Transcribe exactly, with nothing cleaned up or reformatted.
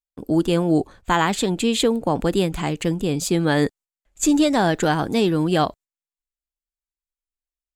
五点五法拉盛之声广播电台整点新闻。今天的主要内容有：